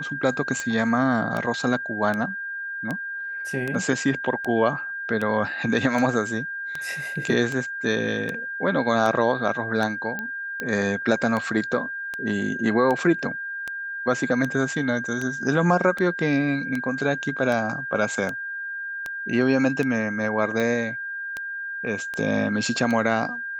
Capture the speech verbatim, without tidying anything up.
un plato que se llama arroz a la cubana, ¿no? No Sí, sé si es por Cuba, pero le llamamos así, que es este, bueno, con arroz, arroz blanco, eh, plátano frito y, y huevo frito. Básicamente es así, ¿no? Entonces es lo más rápido que encontré aquí para, para hacer. Y obviamente me, me guardé este, mi chicha morada